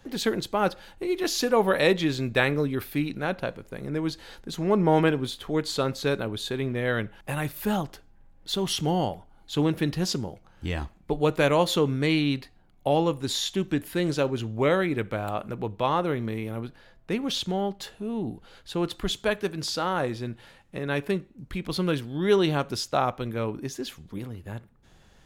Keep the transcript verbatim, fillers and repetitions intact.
to certain spots, and you just sit over edges and dangle your feet and that type of thing. And there was this one moment, it was towards sunset, and I was sitting there, and, and I felt so small, so infinitesimal. Yeah. But what that also made, all of the stupid things I was worried about that were bothering me, and I was they were small too. So it's perspective and size, and and I think people sometimes really have to stop and go, is this really that